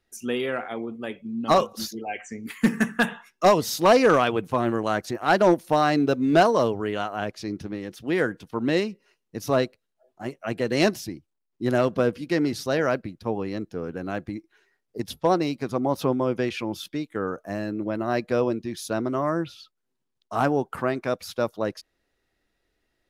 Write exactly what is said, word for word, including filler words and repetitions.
Slayer, I would like not oh, relaxing. Oh, Slayer, I would find relaxing. I don't find the mellow relaxing to me. It's weird. For me, it's like I, I get antsy, you know, but if you gave me Slayer, I'd be totally into it. And I'd be, it's funny because I'm also a motivational speaker. And when I go and do seminars, I will crank up stuff like